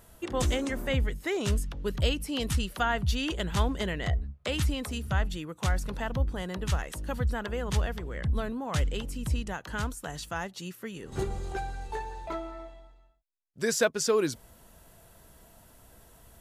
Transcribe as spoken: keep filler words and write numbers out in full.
people and your favorite things with A T and T five G and home internet. A T and T five G requires compatible plan and device. Coverage not available everywhere. Learn more at att.com slash 5G for you. This episode is